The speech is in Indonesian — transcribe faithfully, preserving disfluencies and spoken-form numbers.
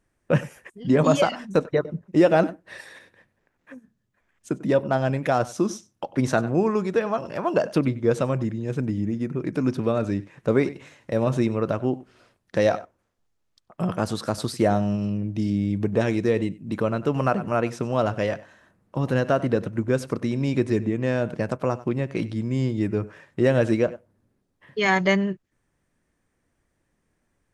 Dia masa Iya, setiap, iya kan? Setiap nanganin kasus kok pingsan mulu gitu, emang emang nggak curiga sama dirinya sendiri gitu. Itu lucu banget sih. Tapi emang sih menurut aku kayak eh, kasus-kasus yang dibedah gitu ya di, di Conan tuh menarik-menarik semua lah, kayak oh ternyata tidak terduga seperti ini kejadiannya, ternyata pelakunya kayak gini gitu. Iya nggak sih Kak? ya dan